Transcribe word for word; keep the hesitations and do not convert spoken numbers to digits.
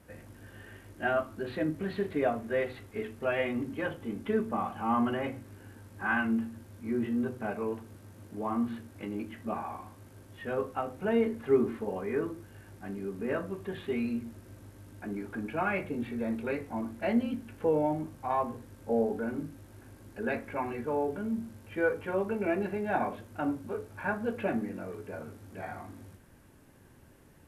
Now the simplicity of this is playing just in two-part harmony and using the pedal once in each bar. So I'll play it through for you and you'll be able to see, and you can try it incidentally on any form of organ, electronic organ, church organ or anything else, and but have the tremolo down.